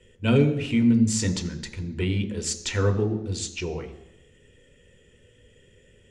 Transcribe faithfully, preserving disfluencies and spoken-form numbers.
No human sentiment can be as terrible as joy.